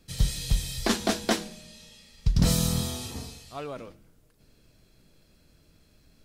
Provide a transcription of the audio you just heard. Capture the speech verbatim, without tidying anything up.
Álvaro.